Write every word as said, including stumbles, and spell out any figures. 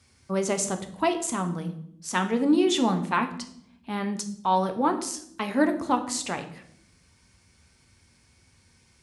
Oh, as I slept quite soundly, sounder than usual, in fact, and all at once I heard a clock strike.